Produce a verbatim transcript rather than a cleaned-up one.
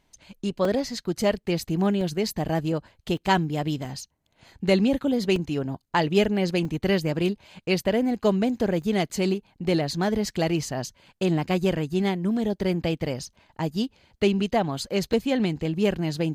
y podrás escuchar testimonios de esta radio que cambia vidas. Del miércoles veintiuno al viernes veintitrés de abril estará en el convento Regina Coeli de las Madres Clarisas, en la calle Regina número treinta y tres. Allí te invitamos especialmente el viernes veintitrés